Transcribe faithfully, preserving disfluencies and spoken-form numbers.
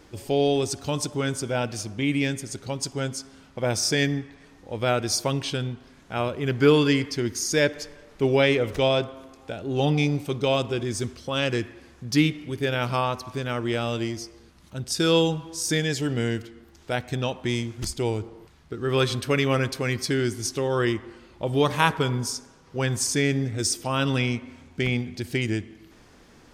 The fall is a consequence of our disobedience, it's a consequence of our sin, of our dysfunction, our inability to accept the way of God, that longing for God that is implanted deep within our hearts, within our realities. Until sin is removed, that cannot be restored. But Revelation twenty-one and twenty-two is the story of what happens when sin has finally been defeated.